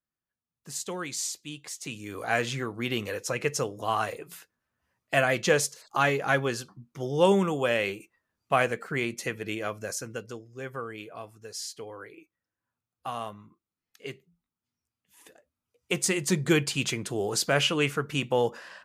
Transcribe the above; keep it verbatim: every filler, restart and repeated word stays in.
the story speaks to you as you're reading it. It's like it's alive. And I just, I, I was blown away by the creativity of this and the delivery of this story. Um, it, it's, it's a good teaching tool, especially for people